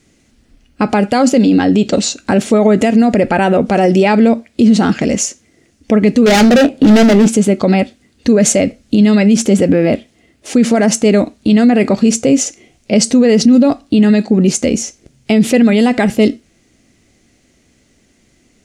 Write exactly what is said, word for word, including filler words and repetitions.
Apartaos de mí, malditos, al fuego eterno preparado para el diablo y sus ángeles. Porque tuve hambre y no me disteis de comer, tuve sed y no me disteis de beber, fui forastero y no me recogisteis, estuve desnudo y no me cubristeis, enfermo y en la cárcel